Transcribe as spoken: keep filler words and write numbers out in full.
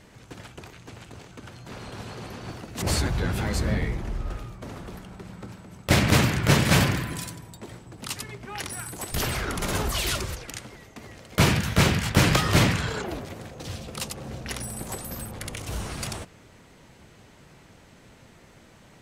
Sector Phase A.